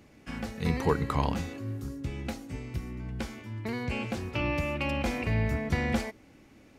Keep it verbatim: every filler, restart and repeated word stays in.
an important calling.